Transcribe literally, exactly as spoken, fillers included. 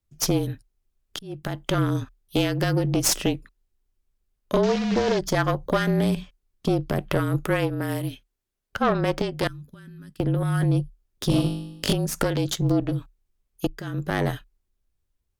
Cel ki i Patong i Agago District. Owinboro chako kwanne ki i Patong Primary. Ka omete i gang kwan ma kilwongo ni King's College Budu i Kampala.